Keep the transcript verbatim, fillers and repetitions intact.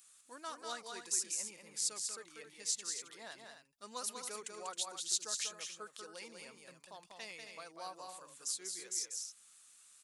We're not likely to see anything so pretty in history again, unless we go to watch the destruction of Herculaneum and Pompeii by lava from Vesuvius.